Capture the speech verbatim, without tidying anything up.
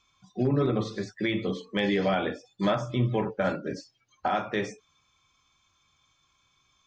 Uno de los escritos medievales más importantes atestados